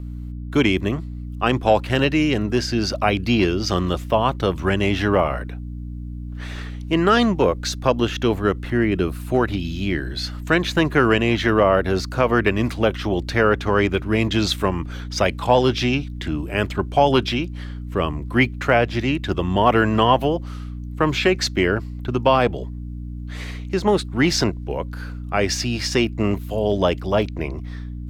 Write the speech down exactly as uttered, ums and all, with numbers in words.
Good evening. I'm Paul Kennedy, and this is Ideas on the Thought of René Girard. In nine books published over a period of forty years, French thinker René Girard has covered an intellectual territory that ranges from psychology to anthropology, from Greek tragedy to the modern novel, from Shakespeare to the Bible. His most recent book, I See Satan Fall Like Lightning,